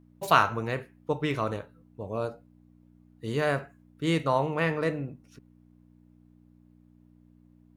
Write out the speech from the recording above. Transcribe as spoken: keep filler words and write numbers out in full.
ฝากมึงให้พวกพี่เขาเนี่ย บอกว่า ไอ้เหี้ย พี่น้องแม่งเล่น